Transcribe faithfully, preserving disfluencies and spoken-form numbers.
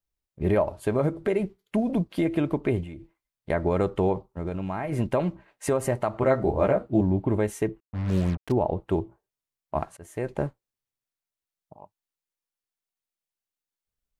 Virei, ó, você vê, eu recuperei tudo que aquilo que eu perdi. E agora eu tô jogando mais, então se eu acertar por agora, o lucro vai ser muito alto. Ó, sessenta. Ó.